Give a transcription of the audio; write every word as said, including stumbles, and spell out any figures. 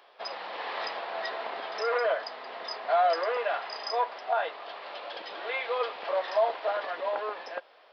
Stewart, Arena, Cox Heights, legal from long time ago.